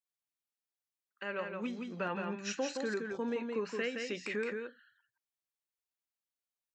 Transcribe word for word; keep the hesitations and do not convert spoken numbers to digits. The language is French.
Alors, Alors oui, bah, bah, je pense que, que le premier conseil, c'est que